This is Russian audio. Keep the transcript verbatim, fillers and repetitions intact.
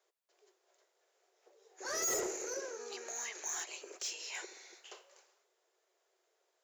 Не мой маленький.